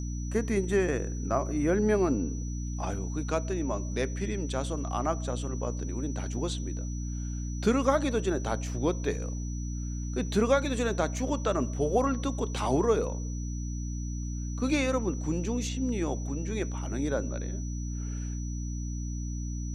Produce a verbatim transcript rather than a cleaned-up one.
그때 이제 열 명은 아유 거기 갔더니 막 네피림 자손, 아낙 자손을 봤더니 우린 다 죽었습니다. 들어가기도 전에 다 죽었대요. 그 들어가기도 전에 다 죽었다는 보고를 듣고 다 울어요. 그게 여러분 군중 심리요, 군중의 반응이란 말이에요.